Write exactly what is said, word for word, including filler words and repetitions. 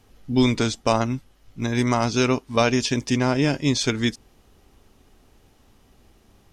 Bundesbahn ne rimasero varie centinaia in servizio.